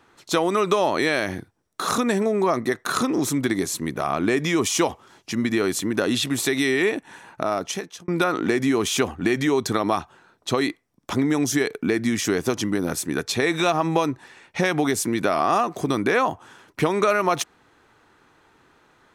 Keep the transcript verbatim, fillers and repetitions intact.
자, 오늘도 예, 큰 행운과 함께 큰 웃음 드리겠습니다. 라디오쇼 준비되어 있습니다. 이십일 세기 아, 최첨단 라디오쇼, 라디오 드라마 저희 박명수의 라디오쇼에서 준비해놨습니다. 제가 한번 해보겠습니다. 코너인데요. 병가를 맞추